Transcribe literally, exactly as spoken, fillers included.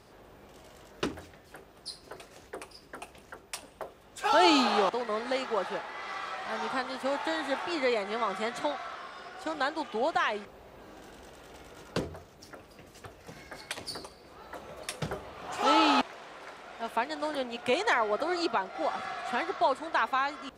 哎呦，都能勒过去。啊，你看这球真是闭着眼睛往前冲，球难度多大一！哎，啊，樊振东就你给哪儿我都是一板过，全是爆冲大发力。